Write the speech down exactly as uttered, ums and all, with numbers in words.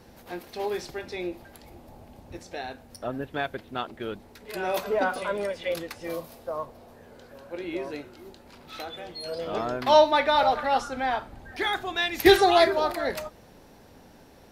I'm totally sprinting. It's bad. On this map, it's not good. Yeah, no. yeah I'm gonna change it too. So. What are you using? Shotgun? Um, oh my god, I'll cross the map! Careful, man! He's, he's a White Walker!